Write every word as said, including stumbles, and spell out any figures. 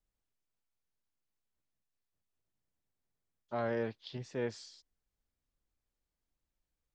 A ver, ¿qué es eso?